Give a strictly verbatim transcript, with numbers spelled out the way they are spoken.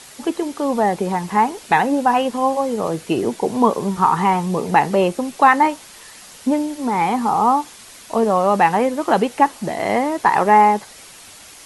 cái chung cư về thì hàng tháng bạn ấy đi vay thôi, rồi kiểu cũng mượn họ hàng, mượn bạn bè xung quanh ấy. Nhưng mà họ ôi rồi ôi bạn ấy rất là biết cách để tạo ra